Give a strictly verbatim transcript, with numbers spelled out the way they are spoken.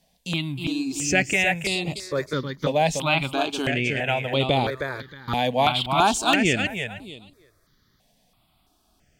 In the second, second like the, like the, the last the leg of that journey, journey, and on the way, and back, on the way back, I watched, I watched Glass, Glass Onion. Onion.